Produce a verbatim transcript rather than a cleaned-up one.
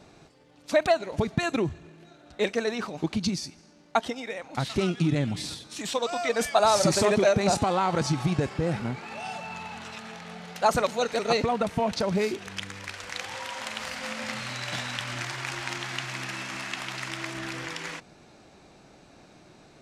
Foi Pedro. Foi Pedro. Ele que lhe dijo. O que disse? A quem iremos? A quem iremos? Se só tu tens palavras, se só tu tens palavras de vida eterna. Dáselo fuerte al rei. Aplauda forte ao rei.